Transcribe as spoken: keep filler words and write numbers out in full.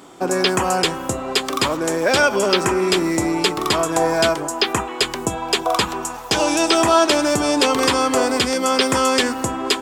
Anybody, all they ever see, all they ever. So you're the one that I'm in, I'm in, I'm in, I'm in, I'm in.